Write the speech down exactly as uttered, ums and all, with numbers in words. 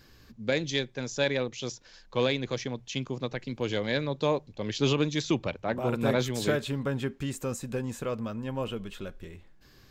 będzie ten serial przez kolejnych osiem odcinków na takim poziomie, no to, to myślę, że będzie super, tak? Bartek, bo na razie w trzecim mówię... będzie Pistons i Dennis Rodman, nie może być lepiej.